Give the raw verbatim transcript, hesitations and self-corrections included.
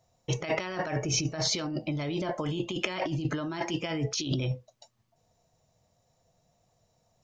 Destacada participación en la vida política y diplomática de Chile.